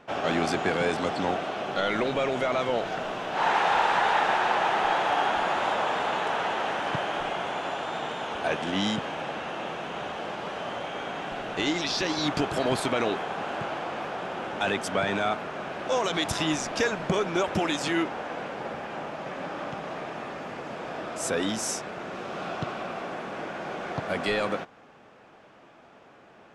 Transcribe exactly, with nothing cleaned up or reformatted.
Ah, José Pérez maintenant. Un long ballon vers l'avant. Adli. Et il jaillit pour prendre ce ballon. Alex Baena. Oh, la maîtrise, quel bonheur pour les yeux. Saïs. Aguerd.